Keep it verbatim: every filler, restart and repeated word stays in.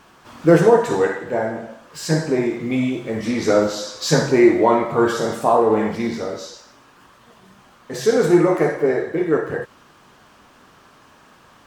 There's more to it than simply me and Jesus, simply one person following Jesus. As soon as we look at the bigger picture,